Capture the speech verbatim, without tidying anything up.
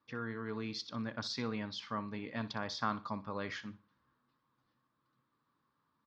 Jury released on the Assylians from the Anti-Sun compilation.